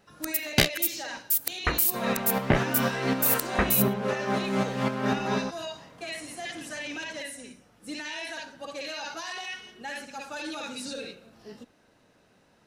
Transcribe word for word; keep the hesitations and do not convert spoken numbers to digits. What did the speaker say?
kuirekebisha ili tuwe ambapo kesi zetu za emergency zinaweza kupokelewa pale na zikafanywa vizuri.